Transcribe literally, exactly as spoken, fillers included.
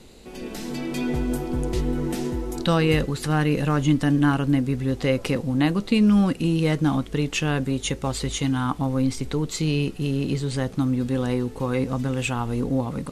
To je u stvari rođendan Narodne biblioteke u Negotinu i jedna od priča biće posvećena ovoj instituciji i izuzetnom jubileju koji obeležavaju u ovoj godini.